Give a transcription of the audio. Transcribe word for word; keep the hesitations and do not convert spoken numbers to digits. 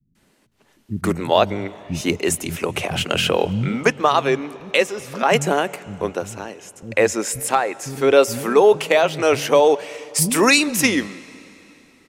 Guten Morgen, hier ist die Flo Kerschner Show mit Marvin. Es ist Freitag und das heißt, es ist Zeit für das Flo Kerschner Show Stream Team.